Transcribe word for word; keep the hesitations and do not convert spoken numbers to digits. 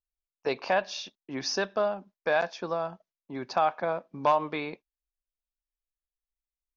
They catch Usipa, Batula, Utaka, Bombi.